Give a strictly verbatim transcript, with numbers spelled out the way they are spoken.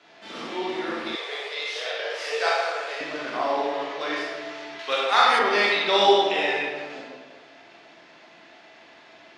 Cool European vacation. It got to England and all over the place. But I'm here with Andy Dole, and